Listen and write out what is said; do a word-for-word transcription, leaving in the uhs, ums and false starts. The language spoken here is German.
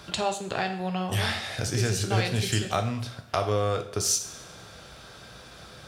tausend Einwohner. Ja, das ist jetzt hört nicht viel an, aber das